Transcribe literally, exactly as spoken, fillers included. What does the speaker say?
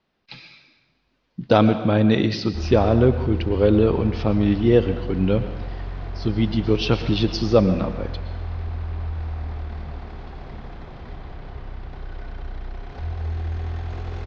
Damit meine ich soziale, kulturelle und familiäre Gründe sowie die wirtschaftliche Zusammenarbeit.